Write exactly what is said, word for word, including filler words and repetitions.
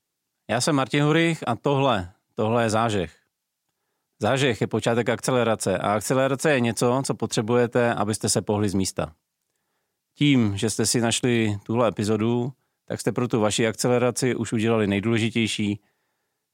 Já jsem Martin Hurich a tohle, tohle je zážeh. Zážeh je počátek akcelerace a akcelerace je něco, co potřebujete, abyste se pohli z místa. Tím, že jste si našli tuhle epizodu, tak jste pro tu vaši akceleraci už udělali nejdůležitější.